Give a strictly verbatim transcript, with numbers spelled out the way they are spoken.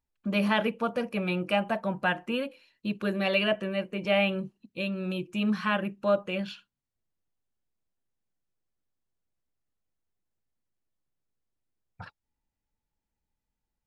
de Harry Potter que me encanta compartir y pues me alegra tenerte ya en, en mi team Harry Potter.